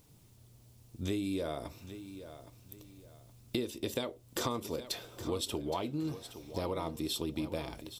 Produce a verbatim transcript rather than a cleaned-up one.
The, uh, the, uh, if, if that conflict was to widen, that would obviously be bad.